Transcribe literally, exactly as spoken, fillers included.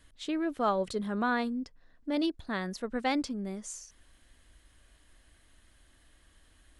She revolved in her mind many plans for preventing this.